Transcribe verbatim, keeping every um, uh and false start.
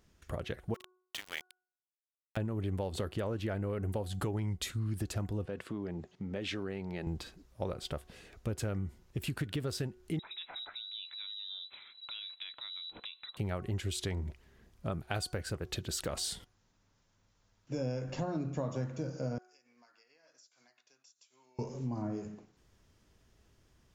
project? What are you doing? I know it involves archaeology. I know it involves going to the Temple of Edfu and measuring and all that stuff. But um, if you could give us an in- out interesting um, aspects of it to discuss. The current project uh, in Mageia is connected to my